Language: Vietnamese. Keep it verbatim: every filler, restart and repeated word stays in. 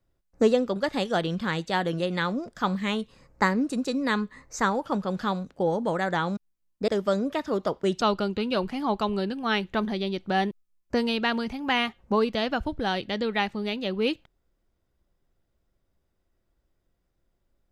Người dân cũng có thể gọi điện thoại cho đường dây nóng không hai tám chín chín năm sáu không không không của Bộ Lao động để tư vấn các thủ tục vì cầu cần tuyển dụng kháng hộ công người nước ngoài trong thời gian dịch bệnh. Từ ngày ba mươi tháng ba, Bộ Y tế và Phúc lợi đã đưa ra phương án giải quyết.